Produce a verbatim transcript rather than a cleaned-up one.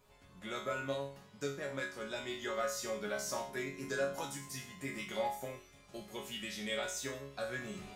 Globalement, de permettre l'amélioration de la santé et de la productivité des grands fonds au profit des générations à venir.